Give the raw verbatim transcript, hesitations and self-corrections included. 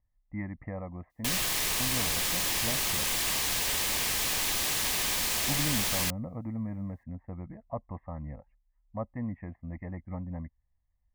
Diğeri Pier Agostini. Üçüncü olarak da Blank Club. Bu bilim insanlarına ödülün verilmesinin sebebi attosaniyeler. Maddenin içerisindeki elektron dinamik